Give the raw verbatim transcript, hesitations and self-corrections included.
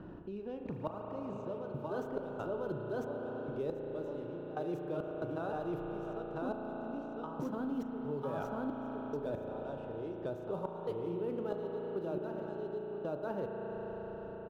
event वाकई जबरदस्त जबरदस्त गेस्ट बस यही तारीफ कर तारीफ की था आसानी से हो गया आसानी से हो गया सारा शरीर का तो हमारे इवेंट मैनेजर को जाता है मैनेजर को जाता है